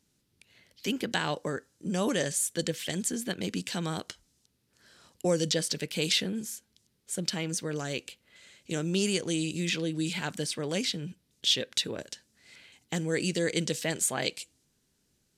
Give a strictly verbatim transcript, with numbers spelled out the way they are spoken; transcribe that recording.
think about or notice the defenses that maybe come up or the justifications. Sometimes we're like, you know, immediately, usually we have this relationship to it. And we're either in defense like,